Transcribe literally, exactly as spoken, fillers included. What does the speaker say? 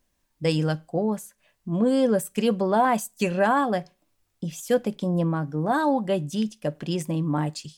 Доила коз, мыла, скребла, стирала и все-таки не могла угодить капризной мачехе.